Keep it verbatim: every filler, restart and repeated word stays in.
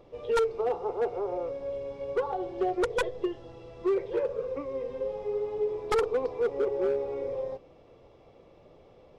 I'll never get this freaking...